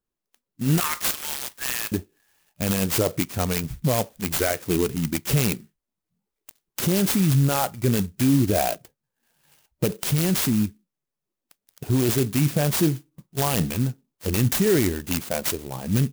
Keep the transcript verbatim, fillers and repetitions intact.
knocks them all dead, and ends up becoming, well, exactly what he became. Cansey's not going to do that. But Cansey, who is a defensive lineman, an interior defensive lineman,